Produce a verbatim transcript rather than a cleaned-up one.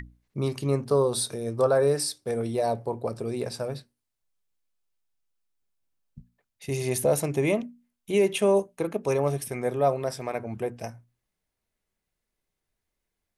mil quinientos eh, dólares, pero ya por cuatro días, ¿sabes? Sí, sí, sí, está bastante bien. Y de hecho, creo que podríamos extenderlo a una semana completa.